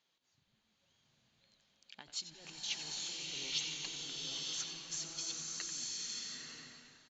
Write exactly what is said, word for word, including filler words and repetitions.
а тебя для чего создали чтобы ты был моим собеседником